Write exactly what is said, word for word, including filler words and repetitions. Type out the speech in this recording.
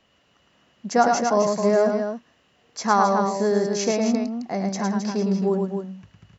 George Foster, Chao Tze Cheng, and Chan Kim Boon.